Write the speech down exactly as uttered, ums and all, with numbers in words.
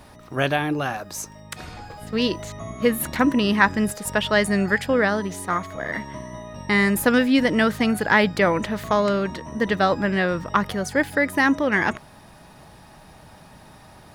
Red Iron Labs. Sweet. His company happens to specialize in virtual reality software. And some of you that know things that I don't have followed the development of Oculus Rift, for example, and are up